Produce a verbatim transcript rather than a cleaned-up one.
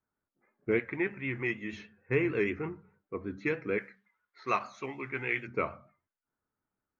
Wy knipperjemiddeis heel even, want de jetlag slacht sûnder genede ta.